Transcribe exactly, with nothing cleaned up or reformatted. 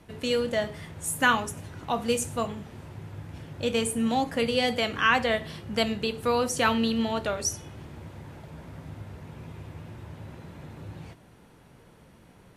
Feel the sounds of this phone. It is more clear than other than before Xiaomi models.